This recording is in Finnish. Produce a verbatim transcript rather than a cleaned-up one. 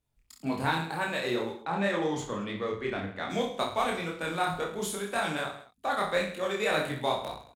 Mutta hän, hän, ei ollut, hän ei ollut uskonut niin kuin ei ollut pitänytkään. Mutta pari minuuttia lähtöä, bussi oli täynnä ja takapenkki oli vieläkin vapaa.